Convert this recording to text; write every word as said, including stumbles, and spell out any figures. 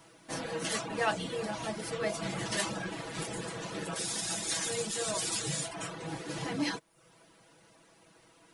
比较低的话，就是未成年人会喝，所以就还没有。